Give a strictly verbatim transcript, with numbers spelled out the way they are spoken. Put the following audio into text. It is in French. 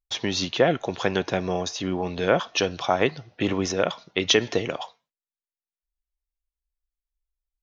musicales comprennent notamment Stevie Wonder, John Prine, Bill Withers et James Taylor.